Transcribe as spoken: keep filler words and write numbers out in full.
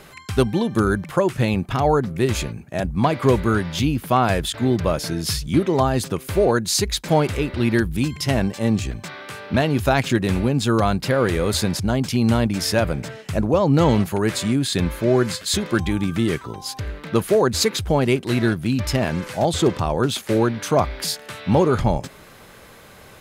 The Bluebird propane-powered Vision and Microbird G five school buses utilize the Ford six point eight liter V ten engine. Manufactured in Windsor, Ontario since nineteen ninety-seven and well known for its use in Ford's Super Duty vehicles, the Ford six point eight liter V ten also powers Ford trucks, motorhome,